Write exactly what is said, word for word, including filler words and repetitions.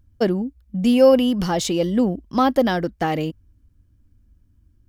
ಅವರು ದಿಯೋರಿ ಭಾಷೆಯಲ್ಲೂ ಮಾತನಾಡುತ್ತಾರೆ.